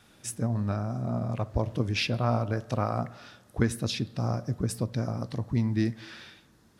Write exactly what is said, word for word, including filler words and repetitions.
È un uh, rapporto viscerale tra questa città e questo teatro, quindi